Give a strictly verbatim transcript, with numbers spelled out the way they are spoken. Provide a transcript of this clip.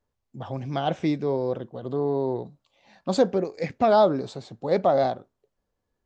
bajo un SmartFit o recuerdo, no sé, pero es pagable, o sea, se puede pagar.